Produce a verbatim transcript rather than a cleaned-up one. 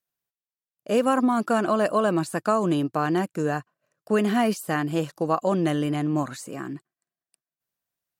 Ei varmaankaan ole olemassa kauniimpaa näkyä kuin häissään hehkuva onnellinen morsian.